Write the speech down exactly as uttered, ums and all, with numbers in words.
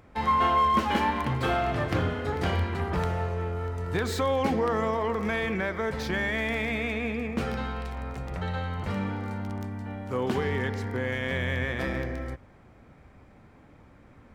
This old world may never change the way it's been.